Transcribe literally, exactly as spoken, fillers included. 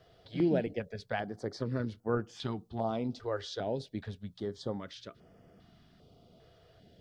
you let it get this bad. It's like sometimes we're so blind to ourselves because we give so much to